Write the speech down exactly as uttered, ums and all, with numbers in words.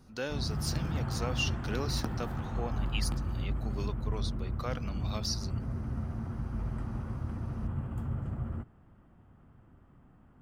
Гадаю, за цим, як завжди, крилася та прихована істина, яку великорос Байкар намагався замовити.